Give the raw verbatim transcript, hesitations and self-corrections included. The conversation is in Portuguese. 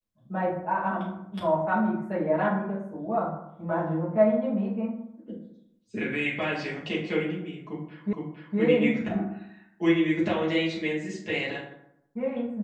Mas, a, a, nossa amiga, isso aí era amiga sua? Imagino que é inimiga, hein? Você vê, imagina o que que é o inimigo. O, Que o inimigo tá, isso? o inimigo tá onde a gente menos espera. Que isso?